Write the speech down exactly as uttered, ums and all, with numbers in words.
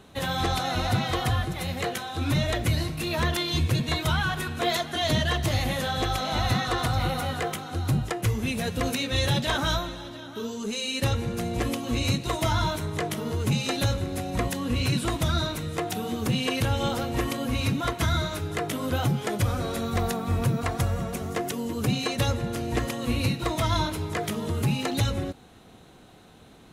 मेरे दिल की हर एक दीवार पे तेरा चेहरा, तू ही है तू ही मेरा जहां, तू ही रब तू ही दुआ, तू ही लब तू ही जुबान, तू ही राह तू ही मकान, तू रहनुमा, तू ही रब तू ही दुआ, तू ही लब।